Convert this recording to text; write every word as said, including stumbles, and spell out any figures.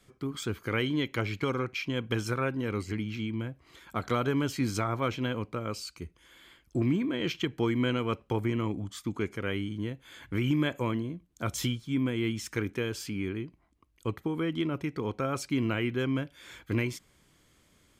Tu se v krajině každoročně bezradně rozhlížíme a klademe si závažné otázky. Umíme ještě pojmenovat povinnou úctu ke krajině? Víme o ní a cítíme její skryté síly? Odpovědi na tyto otázky najdeme v nej...